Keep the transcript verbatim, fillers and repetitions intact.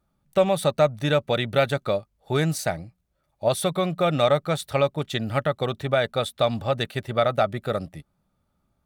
ସପ୍ତମ ଶତାବ୍ଦୀର ପରିବ୍ରାଜକ ହୁଏନ୍ ସାଂ ଅଶୋକଙ୍କ ନରକ ସ୍ଥଳକୁ ଚିହ୍ନଟ କରୁଥିବା ଏକ ସ୍ତମ୍ଭ ଦେଖିଥିବାର ଦାବି କରନ୍ତି ।